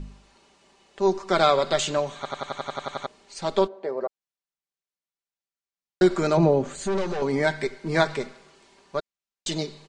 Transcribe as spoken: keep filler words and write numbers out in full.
遠くから私の悟っておら歩くのも普通のも見分け、見分け、私に